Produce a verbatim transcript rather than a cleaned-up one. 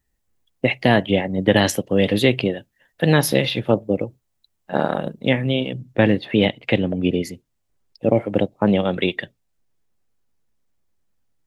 تحتاج يعني دراسة طويلة زي كذا. فالناس إيش يفضلوا؟ آه يعني بلد فيها يتكلموا إنجليزي، يروحوا بريطانيا وأمريكا.